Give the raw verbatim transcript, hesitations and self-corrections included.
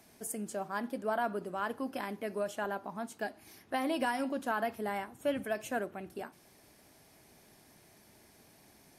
सिंह चौहान के द्वारा बुधवार को कैंट गौशाला पहुंचकर पहले गायों को चारा खिलाया, फिर वृक्षारोपण किया।